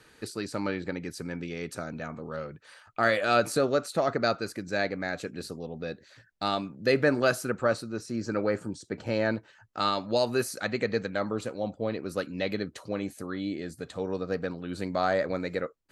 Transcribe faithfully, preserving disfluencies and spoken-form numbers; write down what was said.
obviously somebody who's going to get some N B A time down the road. All right, uh, so let's talk about this Gonzaga matchup just a little bit. Um, they've been less than impressive this season away from Spokane. Um, while this, I think I did the numbers at one point, it was like negative twenty-three is the total that they've been losing by when they get